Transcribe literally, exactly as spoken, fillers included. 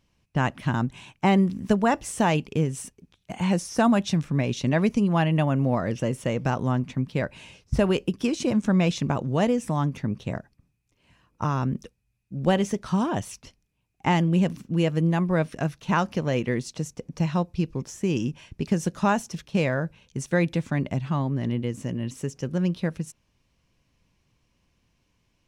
dot com. And the website is has so much information, everything you want to know and more, as I say, about long-term care. So it, it gives you information about what is long-term care, um, what does it cost, and we have we have a number of, of calculators just to, to help people see, because the cost of care is very different at home than it is in an assisted living care facility.